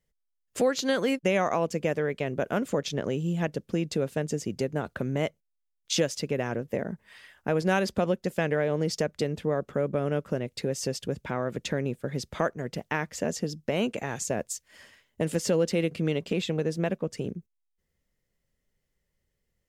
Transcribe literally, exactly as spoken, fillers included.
Fortunately, they are all together again, but unfortunately, he had to plead to offenses he did not commit just to get out of there. I was not his public defender. I only stepped in through our pro bono clinic to assist with power of attorney for his partner to access his bank assets and facilitated communication with his medical team.